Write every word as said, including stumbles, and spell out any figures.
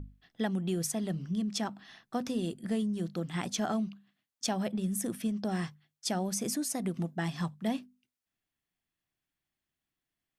là một điều sai lầm nghiêm trọng, có thể gây nhiều tổn hại cho ông. Cháu hãy đến dự phiên tòa, cháu sẽ rút ra được một bài học đấy.